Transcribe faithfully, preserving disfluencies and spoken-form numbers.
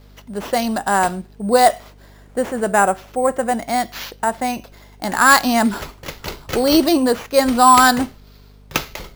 the same um, width. This is about a fourth of an inch, I think, and I am leaving the skins on